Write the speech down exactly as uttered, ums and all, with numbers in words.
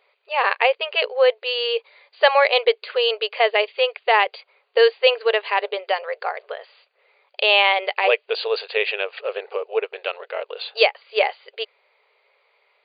Yeah, I think it would be somewhere in between because I think that those things would have had to been done regardless. And I, like the solicitation of, of input would have been done regardless. Yes, yes. Be-